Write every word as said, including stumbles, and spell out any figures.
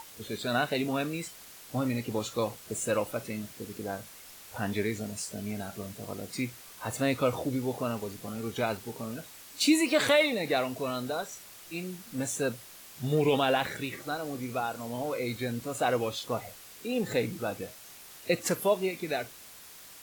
درست نه خیلی مهم نیست. مهم اینه که باشگاه به صرافت این افتاده که در پنجره زمستانی نقل و انتقالاتی حتما یه کار خوبی بکنه، بازیکنان رو جذب بکنه. چیزی که خیلی نگران کننده است این مثل مور و ملخ ریختن مدیر برنامه‌ها و ایجنت‌ها سر باشگاهه. این خیلی بده. اتفاقیه که در